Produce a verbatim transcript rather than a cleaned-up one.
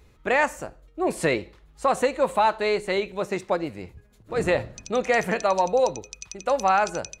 Pressa? Não sei. Só sei que o fato é esse aí que vocês podem ver. Pois é, não quer enfrentar o bobo? Então vaza.